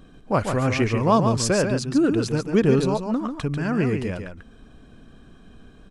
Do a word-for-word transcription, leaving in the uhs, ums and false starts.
What Fra Girolamo said is good, as that widows ought not to marry again.